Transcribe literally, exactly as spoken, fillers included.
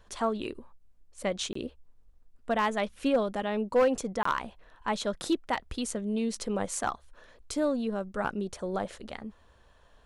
tell you," said she. "But as I feel that I am going to die, I shall keep that piece of news to myself, till you have brought me to life again."